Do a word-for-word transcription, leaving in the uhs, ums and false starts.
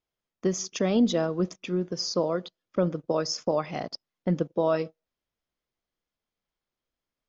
The stranger withdrew the sword from the boy's forehead, and the boy